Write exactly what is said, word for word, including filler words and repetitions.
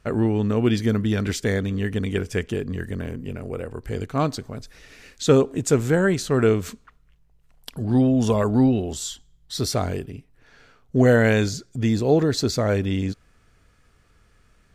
rule. Nobody's going to be understanding. You're going to get a ticket and you're going to, you know, whatever, pay the consequence. So it's a very sort of rules are rules society. Whereas these older societies,